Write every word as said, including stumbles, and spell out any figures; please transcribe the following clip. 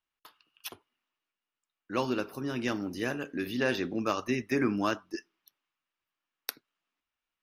Lors de la Première Guerre mondiale, le village est bombardé dès le mois d'.